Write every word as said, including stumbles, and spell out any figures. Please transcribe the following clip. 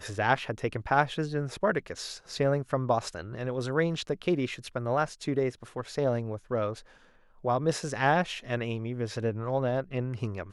Zash had taken passage in the Spartacus, sailing from Boston, and it was arranged that Katie should spend the last two days before sailing with Rose, while Missus Ashe and Amy visited an old aunt in Hingham.